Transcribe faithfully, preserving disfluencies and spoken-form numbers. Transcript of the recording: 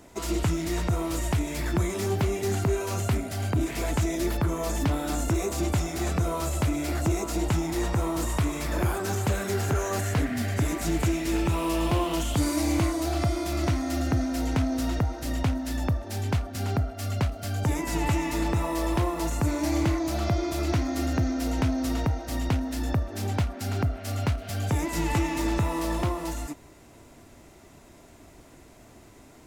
девяностых мы любили звезды и хотели в космос. Дети девяностых, дети девяностых, рано стали взрослыми, дети девяностых. Дети девяностых. Дети девяностых.